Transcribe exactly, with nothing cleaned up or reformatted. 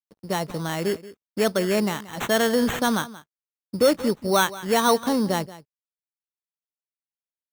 gajimare ya bayyana a sararin sama, doki kuwa ya hau kan